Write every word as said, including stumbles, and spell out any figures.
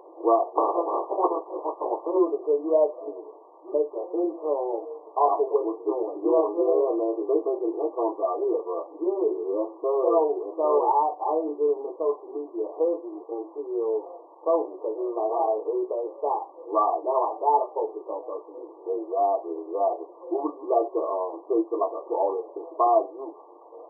Right. You you actually make an income off of what it's doing. You know what I'm saying? Yeah, man, because they making incomes out here, bro. Yeah. Yes, sir. So, yes, so I, I ain't getting the social media heavy until COVID, because it was like, all right, everything stopped. Right. Now I gotta focus on social media. Exactly, exactly. What would you like to um say to like to all this inspire you